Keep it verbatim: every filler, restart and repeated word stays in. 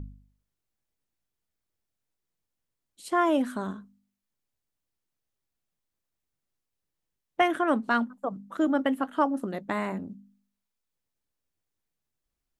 ใช่ค่ะเป็นขนมปังผสมคือมันเป็นฟักทองผสมในแป้ง